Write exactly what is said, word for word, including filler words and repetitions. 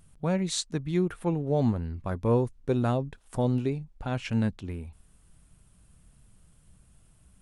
Where is the beautiful woman by both beloved fondly, passionately?